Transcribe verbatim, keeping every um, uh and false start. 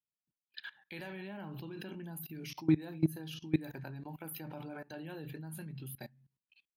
Era berean, autodeterminazio eskubideak, giza eskubideak eta demokrazia parlamentarioa defendatzen dituzte.